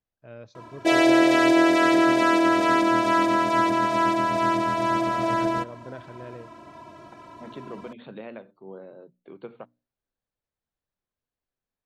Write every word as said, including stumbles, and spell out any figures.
آه سبورت يعني ربنا يخليها لي. اكيد ربنا يخليها لك وتفرح